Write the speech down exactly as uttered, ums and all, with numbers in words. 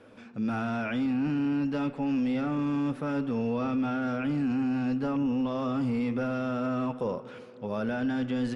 ما عندكم ينفد وما عند الله باق ولنجزي